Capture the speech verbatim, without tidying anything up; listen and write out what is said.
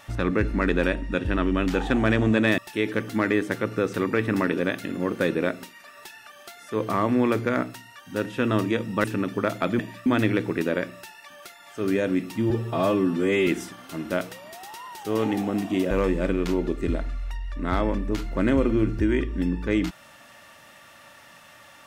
Celebrate ಮಾಡಿದ್ದಾರೆ. ದರ್ಶನ್ ಅಭಿಮಾನಿ ದರ್ಶನ್ ಮನೆ ಮುಂದೆನೇ ಕೇಕ್ ಕಟ್ ಮಾಡಿ ಸಖತ್ ಸೆಲೆಬ್ರೇಷನ್ ಮಾಡಿದ್ದಾರೆ, ನೀವು ನೋಡ್ತಾ ಇದ್ದೀರಾ. ಸೊ ಆ ಮೂಲಕ ದರ್ಶನ್ ಅವ್ರಿಗೆ ಬಡ್ಸನ್ನು ಕೂಡ ಅಭಿಮಾನಿಗಳೇ ಕೊಟ್ಟಿದ್ದಾರೆ. So we are with you always ಅಂತ. ಸೊ ನಿಮ್ಮೊಂದಿಗೆ ಯಾರೋ ಯಾರಿರೋ ಗೊತ್ತಿಲ್ಲ, ನಾವಂತೂ ಕೊನೆವರೆಗೂ ಇರ್ತೀವಿ ನಿಮ್ಮ ಕೈ